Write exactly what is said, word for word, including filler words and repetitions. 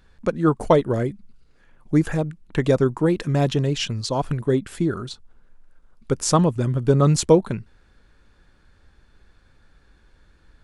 But you're quite right. We've had together great imaginations, often great fears, but some of them have been unspoken.